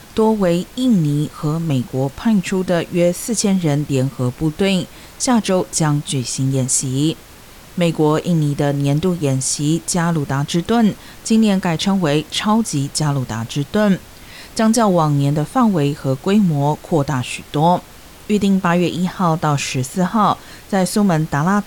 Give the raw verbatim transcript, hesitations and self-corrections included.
多为印尼和美国派出的约四千人联合部队，下周将举行演习。美国印尼的年度演习加鲁达之盾今年改称为超级加鲁达之盾，将较往年的范围和规模扩大许多。预定八月一号到十四号在苏门答腊